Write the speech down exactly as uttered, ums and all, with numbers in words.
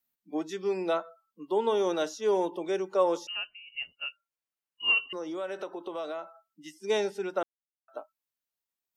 ご自分がどのような死を遂げるかをの言われた言葉が実現するためだった。